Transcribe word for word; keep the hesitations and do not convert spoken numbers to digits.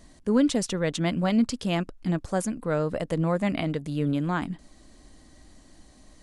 The Winchester Regiment went into camp in a pleasant grove at the northern end of the Union line.